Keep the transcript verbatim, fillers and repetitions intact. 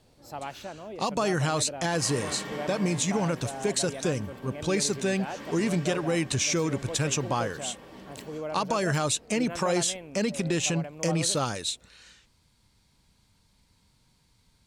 I'll buy your house as is. That means you don't have to fix a thing, replace a thing, or even get it ready to show to potential buyers. I'll buy your house any price, any condition, any size.